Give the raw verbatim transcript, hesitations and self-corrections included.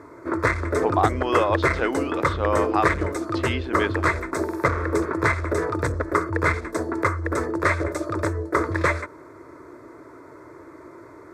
på mange måder også at tage ud, og så har man jo en tese med sig.